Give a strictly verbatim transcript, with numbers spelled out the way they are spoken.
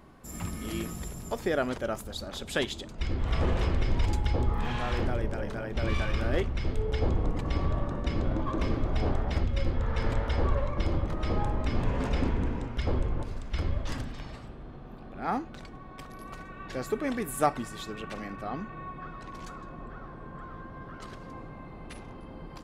I otwieramy teraz też nasze przejście. Dalej, dalej, dalej, dalej, dalej, dalej, dalej. Dobra. Teraz tu powinien być zapis, jeśli dobrze pamiętam.